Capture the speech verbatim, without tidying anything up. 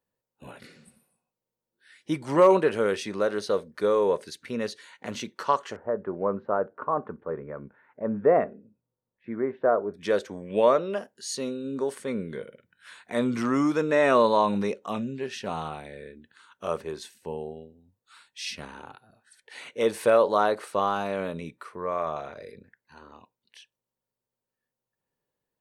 What? He groaned at her as she let herself go off his penis, and she cocked her head to one side, contemplating him. And then she reached out with just one single finger and drew the nail along the underside of his full shaft. It felt like fire, and he cried out.